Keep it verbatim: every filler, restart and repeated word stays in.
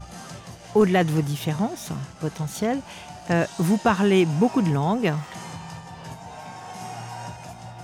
Au-delà de vos différences potentielles, euh, vous parlez beaucoup de langues.